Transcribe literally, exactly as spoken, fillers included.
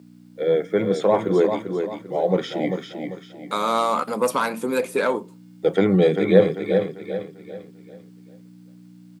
آه، فيلم صراع في الوادي مع عمر الشريف. اه انا بسمع عن الفيلم ده كتير قوي. ده فيلم جامد جامد جامد.